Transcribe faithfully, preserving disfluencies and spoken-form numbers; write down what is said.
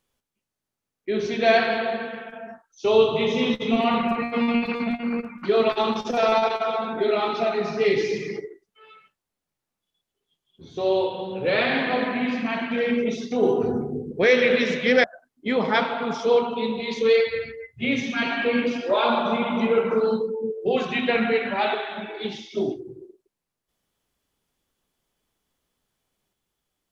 You see that? So this is not your answer. Your answer is this. So rank of this matrix is two. When it is given, you have to show in this way. This matrix one three zero two, whose determinant value is two.